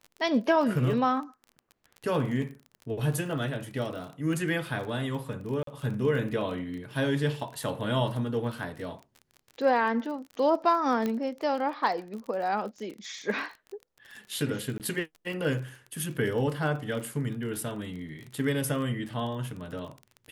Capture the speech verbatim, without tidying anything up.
那你钓可能鱼吗？钓鱼，我还真的蛮想去钓的，因为这边海湾有很多很多人钓鱼，还有一些好小朋友他们都会海钓。对啊，你就多棒啊！你可以钓点海鱼回来，然后自己吃。是的，是的，这边的就是北欧，它比较出名的就是三文鱼，这边的三文鱼汤什么的，